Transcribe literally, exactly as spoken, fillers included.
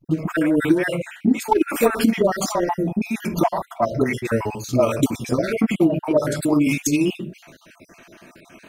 Usually, the first two guys on, we can talk about ratios. Uh, so I think people realize twenty eighteen.